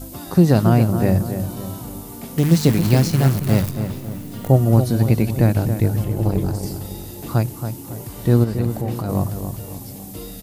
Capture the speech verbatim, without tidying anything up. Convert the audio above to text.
苦じゃないので、でむしろ癒しなので、今後も続けていきたいなっていうふうに思います。はい。ということで今回は